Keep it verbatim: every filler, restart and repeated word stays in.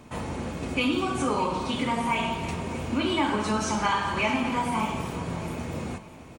手荷物をお引きください。無理なご乗車はおやめください。